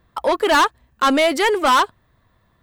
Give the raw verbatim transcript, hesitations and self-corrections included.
ओकरा अमेजन वा